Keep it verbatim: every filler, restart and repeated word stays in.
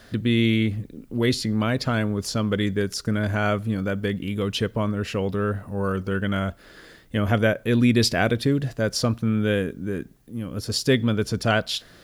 to be wasting my time with somebody that's going to have, you know, that big ego chip on their shoulder, or they're going to, you know, have that elitist attitude. That's something that, that, you know, it's a stigma that's attached